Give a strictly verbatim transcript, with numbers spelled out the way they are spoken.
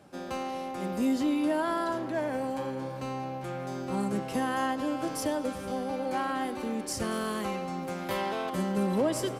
And here's a young girl on the kind of a telephone line through time, and the voice of